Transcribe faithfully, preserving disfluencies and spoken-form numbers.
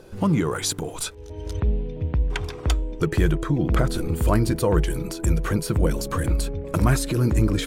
on Eurosport. The Pierre de Poule pattern finds its origins in the Prince of Wales print, a masculine English